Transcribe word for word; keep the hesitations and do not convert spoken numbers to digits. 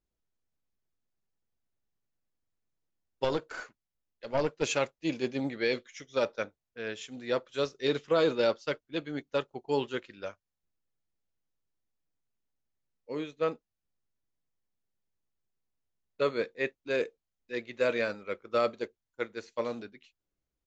Balık ya balık da şart değil, dediğim gibi ev küçük zaten. Ee, şimdi yapacağız. Airfryer'da yapsak bile bir miktar koku olacak illa. O yüzden tabii etle de gider yani rakı. Daha bir de karides falan dedik.